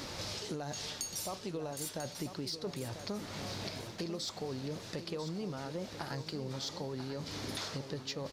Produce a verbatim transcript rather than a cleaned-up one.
La particolarità di questo piatto è lo scoglio, perché ogni mare ha anche uno scoglio e perciò